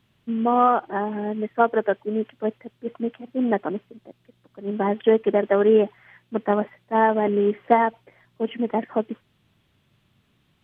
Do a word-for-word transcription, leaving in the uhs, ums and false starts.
ما نصاب رباكوني كبايد تطبيق مكردين نتونستين تطبيق بکنیم و از جایی که در دوره متوسطه و لیسه حجم درس ها